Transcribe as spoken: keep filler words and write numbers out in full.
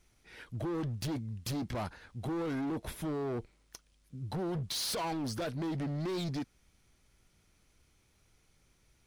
Go dig deeper. Go look for good songs that maybe made it